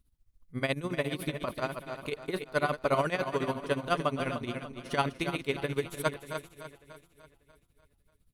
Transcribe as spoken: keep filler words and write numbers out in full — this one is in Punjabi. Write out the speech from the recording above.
ਮੈਨੂੰ ਨਹੀਂ ਸੀ ਪਤਾ ਕਿ ਇਸ ਤਰ੍ਹਾਂ ਪ੍ਰਾਹੁਣਿਆਂ ਕੋਲੋਂ ਚੰਦਾ ਮੰਗਣ ਦੀ ਸ਼ਾਂਤੀ ਨਿਕੇਤਨ ਵਿੱਚ ਸਖ਼ਤ